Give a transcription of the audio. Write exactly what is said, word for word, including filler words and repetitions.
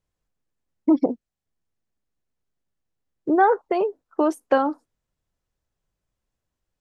No, sí, justo.